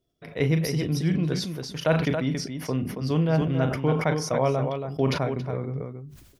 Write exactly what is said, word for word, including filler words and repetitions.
erhebt sich im Süden des Stadtgebiets von Sundern im Naturpark Sauerland-Rothaargebirge.